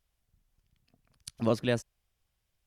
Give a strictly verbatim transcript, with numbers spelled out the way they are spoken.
Vad skulle jag